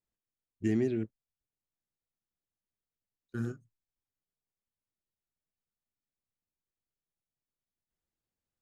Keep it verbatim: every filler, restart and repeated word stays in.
Demir mi? Hı.